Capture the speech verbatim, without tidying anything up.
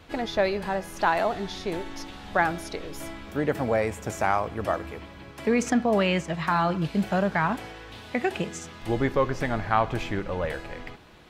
I'm going to show you how to style and shoot brown stews. Three different ways to style your barbecue. Three simple ways of how you can photograph your cookies. We'll be focusing on how to shoot a layer cake.